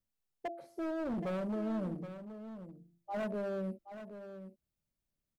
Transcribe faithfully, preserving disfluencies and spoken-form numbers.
혹시 너는, 너는 만약에, 만약에